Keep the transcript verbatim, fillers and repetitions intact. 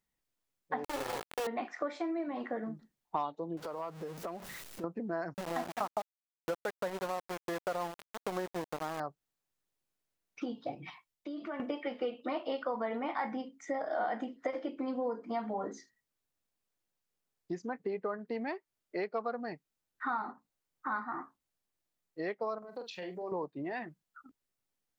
अच्छा, next question भी मैं ही करूँ? हाँ, तुम ही करवा देता हूँ क्योंकि मैं जब तक सही जवाब देता रहूँ तो मैं पूछ रहा हूँ आप। ठीक है। टी ट्वेंटी क्रिकेट में एक ओवर में अधिक अधिकतर कितनी वो होती हैं बॉल्स? इसमें टी ट्वेंटी में एक ओवर में? हाँ हाँ हाँ एक ओवर में तो छह बॉल होती हैं।